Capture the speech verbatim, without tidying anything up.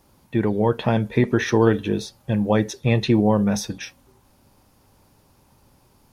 due to wartime paper shortages and White's anti-war message.